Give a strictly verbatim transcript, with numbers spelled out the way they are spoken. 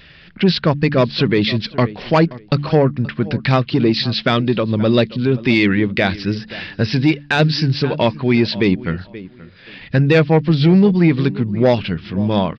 Spectroscopic observations are quite accordant with the calculations founded on the molecular theory of gases as to the absence of aqueous vapor, and therefore presumably of liquid water from Mars.